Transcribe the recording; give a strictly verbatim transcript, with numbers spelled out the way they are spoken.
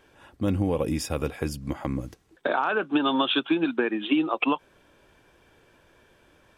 من هو رئيس هذا الحزب محمد؟ عدد من الناشطين البارزين أطلقوا